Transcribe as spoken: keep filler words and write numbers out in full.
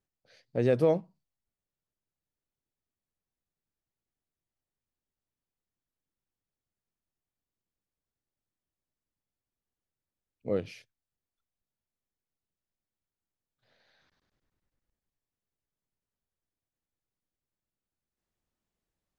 Vas-y, à toi, hein. Wesh.